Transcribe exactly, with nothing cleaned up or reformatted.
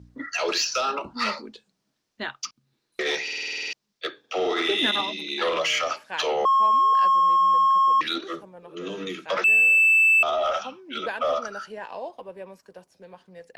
Auristano. Ja, gut. Ja. E, e poi genau. ho lasciato also neben dem kaputten Buch haben wir noch eine Frage bekommen. Die beantworten wir nachher auch, aber wir haben uns gedacht, wir machen jetzt